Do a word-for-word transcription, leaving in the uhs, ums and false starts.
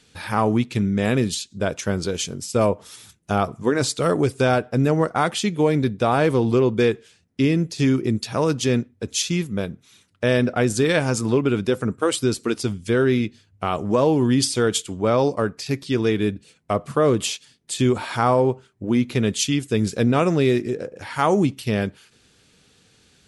how we can manage that transition. So uh, we're going to start with that. And then we're actually going to dive a little bit into intelligent achievement. And Isaiah has a little bit of a different approach to this, but it's a very uh, well-researched, well-articulated approach to how we can achieve things. And not only how we can,